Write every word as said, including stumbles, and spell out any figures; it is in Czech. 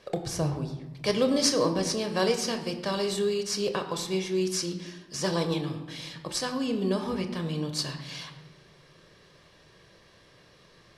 obsahují. Kedlubny jsou obecně velice vitalizující a osvěžující zeleninou. Obsahují mnoho vitamínu C.